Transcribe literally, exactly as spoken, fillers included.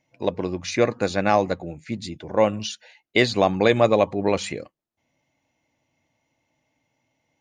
La producció artesanal de confits i torrons és l'emblema de la població.